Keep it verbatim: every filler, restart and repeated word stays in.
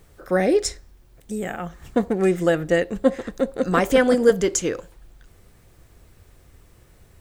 Right? Yeah, we've lived it. My family lived it too.